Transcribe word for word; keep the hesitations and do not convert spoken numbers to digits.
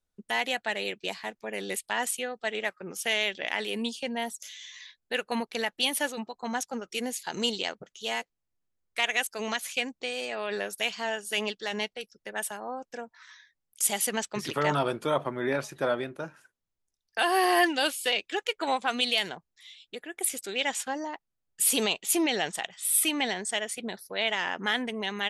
voluntaria para ir viajar por el espacio, para ir a conocer alienígenas, pero como que la piensas un poco más cuando tienes familia, porque ya cargas con más gente o los dejas en el planeta y tú te vas a otro, se hace más Y si fuera una complicado. aventura familiar, ¿sí te la avientas? Ah, no sé, creo que como familia no. Yo creo que si estuviera sola, sí me, sí me lanzara, sí me lanzara, sí me fuera, mándenme a Marte.